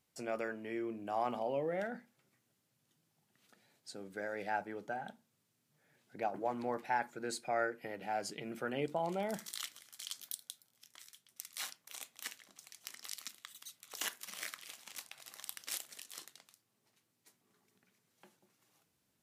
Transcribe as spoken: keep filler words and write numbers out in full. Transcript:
Another new non-holo rare. So very happy with that. I got one more pack for this part, and it has Infernape on there.